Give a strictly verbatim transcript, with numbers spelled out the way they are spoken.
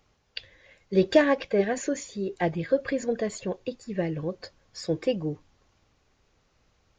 Les caractères associés à des représentations équivalentes sont égaux.